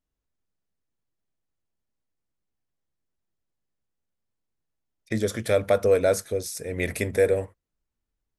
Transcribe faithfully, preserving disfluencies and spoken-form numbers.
Sí, yo he escuchado al Pato Velasco, Emir Quintero.